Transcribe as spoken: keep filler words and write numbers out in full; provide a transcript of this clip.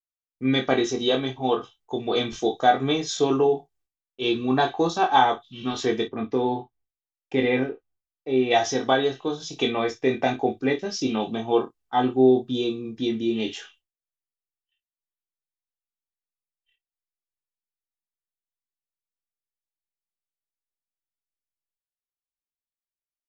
me parecería mejor como enfocarme solo en una cosa a, no sé, de pronto querer eh, hacer varias cosas y que no estén tan completas, sino mejor algo bien, bien, bien hecho.